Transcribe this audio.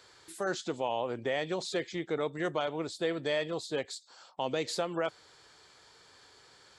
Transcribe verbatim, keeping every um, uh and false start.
First of all, in Daniel six, you can open your Bible. We're going to stay with Daniel six. I'll make some reference